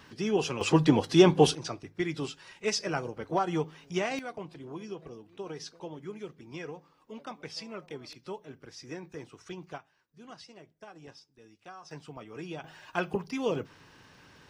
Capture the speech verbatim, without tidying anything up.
en los últimos tiempos en Santi Espíritus es el agropecuario, y a ello ha contribuido productores como Junior Piñero, un campesino al que visitó el presidente en su finca de unas cien hectáreas dedicadas en su mayoría al cultivo del